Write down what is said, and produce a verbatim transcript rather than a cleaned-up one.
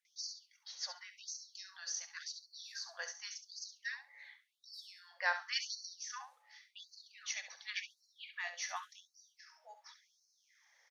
qui sont des décisions de ces personnes qui sont restées explicitées, qui ont gardé ce qu'ils sont, et qui, tu écoutes les gens dire, ben, tu entends toujours au bout.